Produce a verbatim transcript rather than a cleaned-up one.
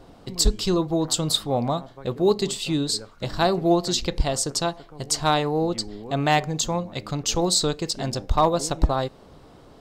a two kilovolt transformer, a voltage fuse, a high voltage capacitor, a diode, a magnetron, a control circuit and a power supply.